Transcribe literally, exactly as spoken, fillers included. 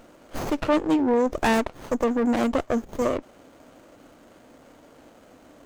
subsequently ruled out for the remainder of their